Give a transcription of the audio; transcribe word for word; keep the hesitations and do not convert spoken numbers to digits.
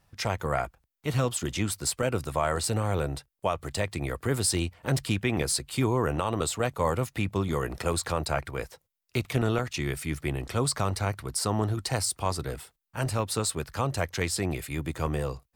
Tracker app. It helps reduce the spread of the virus in Ireland, while protecting your privacy and keeping a secure, anonymous record of people you're in close contact with. It can alert you if you've been in close contact with someone who tests positive, and helps us with contact tracing if you become ill.